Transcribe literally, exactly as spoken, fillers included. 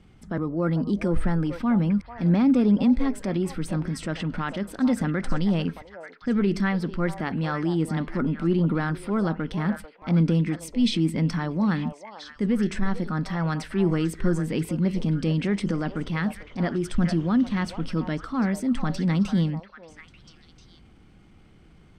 by rewarding eco-friendly farming and mandating impact studies for some construction projects on December twenty-eighth. Liberty Times reports that Miaoli is an important breeding ground for leopard cats, an endangered species in Taiwan. The busy traffic on Taiwan's freeways poses a significant danger to the leopard cats, and at least twenty-one cats were killed by cars in twenty nineteen.